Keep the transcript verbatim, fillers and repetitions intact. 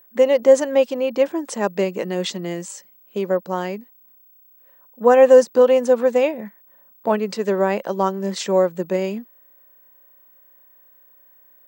"Then it doesn't make any difference how big an ocean is," he replied. "What are those buildings over there?" pointing to the right along the shore of the bay.